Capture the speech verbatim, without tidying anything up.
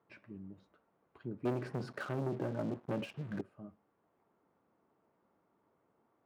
spielen musst. Bring wenigstens keine deiner Mitmenschen in Gefahr.